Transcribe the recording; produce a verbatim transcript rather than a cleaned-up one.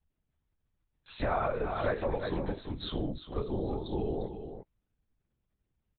Ja, vielleicht auch noch so ein bisschen zu, so, so